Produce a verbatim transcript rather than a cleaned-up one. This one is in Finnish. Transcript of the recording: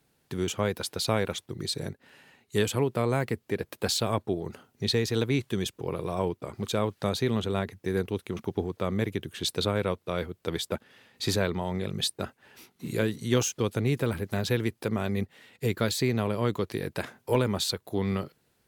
viihtyvyyshaitasta sairastumiseen. Ja jos halutaan lääketiedettä tässä apuun, niin se ei siellä viihtymispuolella auta, mutta se auttaa silloin se lääketieteen tutkimus, kun puhutaan merkityksistä, sairautta aiheuttavista sisäilmaongelmista. Ja jos tuota, niitä lähdetään selvittämään, niin ei kai siinä ole oikotietä olemassa, kun